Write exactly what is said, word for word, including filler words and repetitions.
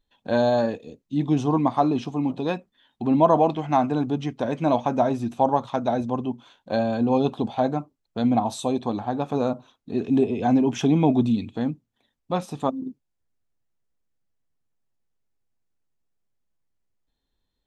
آه، يجوا يزوروا المحل يشوفوا المنتجات. وبالمره برضو احنا عندنا البيدج بتاعتنا، لو حد عايز يتفرج، حد عايز برضو آه، اللي هو يطلب حاجه، فاهم، من على السايت ولا حاجه. ف يعني الاوبشنين موجودين، فاهم. بس ف